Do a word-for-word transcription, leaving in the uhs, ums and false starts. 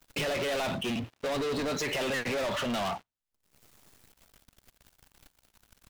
খেলা খেলে লাভ কি? তোমাদের উচিত হচ্ছে খেলা থেকে অপশন নেওয়া।